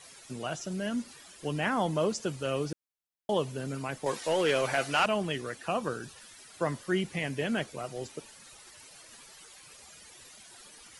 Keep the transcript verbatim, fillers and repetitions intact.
lessen them. Well, now most of those, all of them in my portfolio have not only recovered from pre-pandemic levels, but